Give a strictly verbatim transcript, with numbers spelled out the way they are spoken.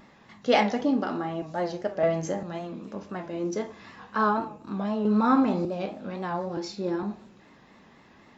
Okay, I'm talking about my biological parents, uh, my both my parents. Uh, uh, my mom and dad, when I was young,